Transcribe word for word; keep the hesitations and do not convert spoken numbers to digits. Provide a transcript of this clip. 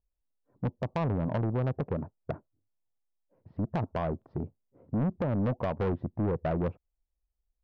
Mutta paljon oli vielä tekemättä. Sitä paitsi, miten muka voisi tietää, jos